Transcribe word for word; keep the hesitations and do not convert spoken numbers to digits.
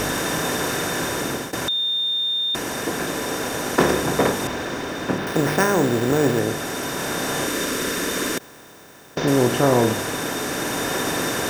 The sound is amazing. Little child.